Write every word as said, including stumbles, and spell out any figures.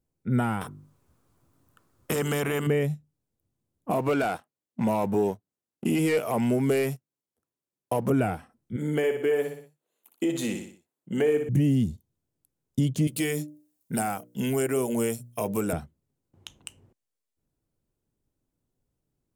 na emereme ọbụla ma ọ bụ ihe omume ọbụla mmebe iji mebie ikike na nnwere onwe ọbụla.